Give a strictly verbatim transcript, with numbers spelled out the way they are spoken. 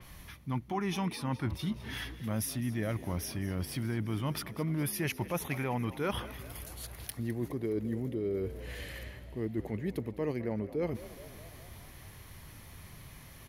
Donc pour les gens qui sont un peu petits, ben c'est l'idéal quoi. C'est euh, si vous avez besoin, parce que comme le siège ne peut pas se régler en hauteur, niveau de, niveau de, de conduite, on ne peut pas le régler en hauteur.